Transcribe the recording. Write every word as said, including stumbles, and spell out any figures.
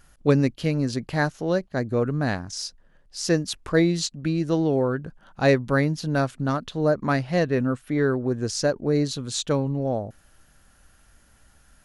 When the king is a Catholic, I go to Mass. Since, praised be the Lord, I have brains enough not to let my head interfere with the set ways of a stone wall.